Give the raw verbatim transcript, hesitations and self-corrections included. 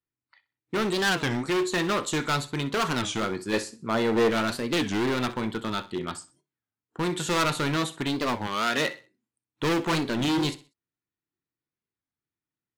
よんじななという目標地点の中間スプリントは話は別です。マイオベール争いで重要なポイントとなっています。ポイント賞争いのスプリントが行われ、同ポイントにに